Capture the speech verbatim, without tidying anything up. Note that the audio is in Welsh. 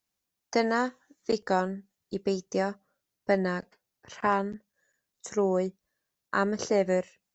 Dyna ddigon i beidio bynnag rhan, trwy, am y llyfr.